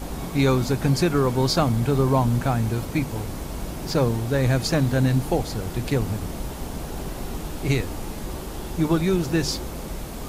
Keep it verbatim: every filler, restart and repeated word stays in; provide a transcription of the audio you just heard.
He owes a considerable sum to the wrong kind of people, so they have sent an enforcer to kill him. Here, you will use this